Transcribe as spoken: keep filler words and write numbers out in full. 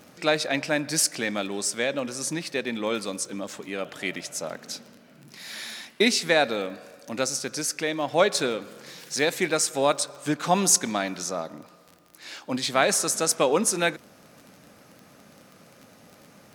gleich einen kleinen Disclaimer loswerden und es ist nicht der, den Loll sonst immer vor ihrer Predigt sagt. Ich werde, und das ist der Disclaimer, heute sehr viel das Wort Willkommensgemeinde sagen. Und ich weiß, dass das bei uns in der